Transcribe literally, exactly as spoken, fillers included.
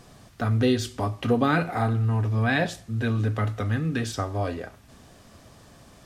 També es pot trobar al nord-oest del departament de Savoia.